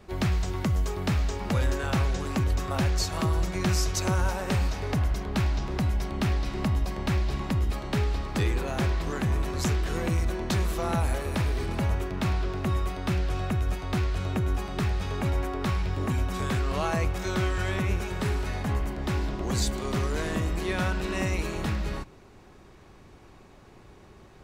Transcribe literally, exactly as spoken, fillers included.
When I weep, my tongue is tied. Daylight brings the great divide. Weeping like the rain, whispering your name.